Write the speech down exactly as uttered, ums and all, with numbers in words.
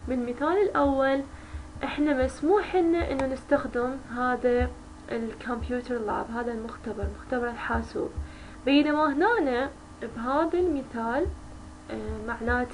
بالمثال الأول احنا مسموح لنا انه نستخدم هذا الكمبيوتر لاب، هذا المختبر، مختبر الحاسوب، بينما هنا بهذا المثال آه معناته